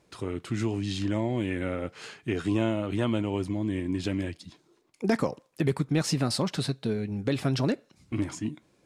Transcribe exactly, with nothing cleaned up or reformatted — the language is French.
être toujours vigilant et, euh, et rien, rien malheureusement n'est, n'est jamais acquis. D'accord. Eh bien, écoute, merci Vincent, je te souhaite une belle fin de journée. Merci.